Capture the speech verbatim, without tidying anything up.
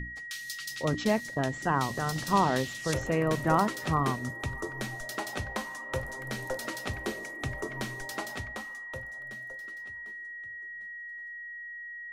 or check us out on cars for sale dot com.